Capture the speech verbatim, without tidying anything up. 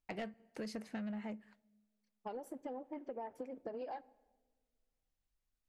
حاجات مش هتفهم منها حاجة. خلاص انت ممكن تبعتيلي الطريقة.